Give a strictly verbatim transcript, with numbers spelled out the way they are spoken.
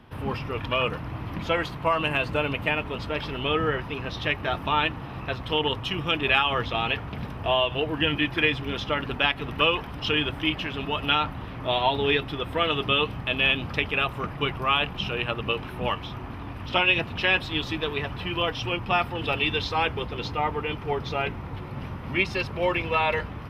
four-stroke motor. Service department has done a mechanical inspection of the motor. Everything has checked out fine. Has a total of two hundred hours on it. Uh, what we're going to do today is we're going to start at the back of the boat, show you the features and whatnot, uh, all the way up to the front of the boat, and then take it out for a quick ride, show you how the boat performs. Starting at the transom, you'll see that we have two large swim platforms on either side, both on the starboard and port side. Recessed boarding ladder,